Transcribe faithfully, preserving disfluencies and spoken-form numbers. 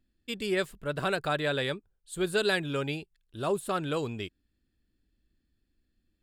ITTF ప్రధాన కార్యాలయం స్విట్జర్లాండ్లోని లౌసాన్లో ఉంది.